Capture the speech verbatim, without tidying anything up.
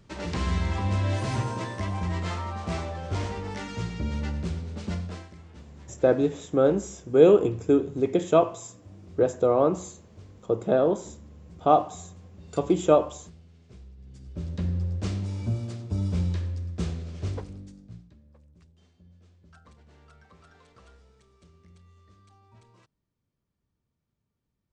Establishments will include liquor shops, restaurants, hotels, pubs, coffee shops,